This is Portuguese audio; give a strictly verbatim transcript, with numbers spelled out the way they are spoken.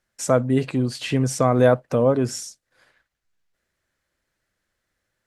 Saber que os times são aleatórios.